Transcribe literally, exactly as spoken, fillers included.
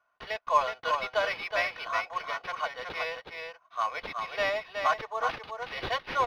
कळन तर दिता रे ही बँक ल्हान भुरग्यांच्या खात्याचेर हांवें चिंतिल्लें ताचे परस देशच चड